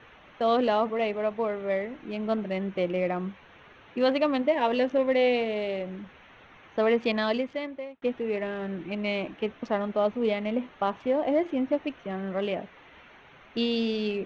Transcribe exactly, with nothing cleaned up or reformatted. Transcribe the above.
todos lados por ahí para poder ver y encontré en Telegram. Y básicamente habla sobre, sobre cien adolescentes que estuvieron en, e- que pasaron toda su vida en el espacio. Es de ciencia ficción en realidad. Y